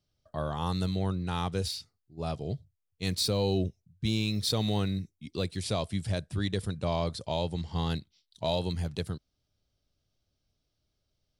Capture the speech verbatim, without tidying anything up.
are on the more novice level. And so being someone like yourself, you've had three different dogs, all of them hunt, all of them have different